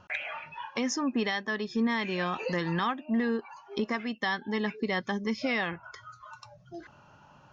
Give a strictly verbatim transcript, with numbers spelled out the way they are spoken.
Es un pirata originario del North Blue y capitán de los Piratas de Heart.